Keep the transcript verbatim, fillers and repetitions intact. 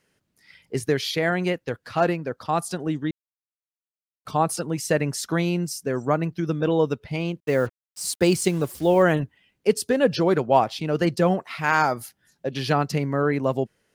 is they're sharing it, they're cutting, they're constantly re- constantly setting screens, they're running through the middle of the paint, they're spacing the floor, and it's been a joy to watch. You know, they don't have a DeJounte Murray level